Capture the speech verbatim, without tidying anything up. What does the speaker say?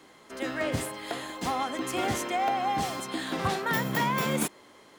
All the tear stains on my face.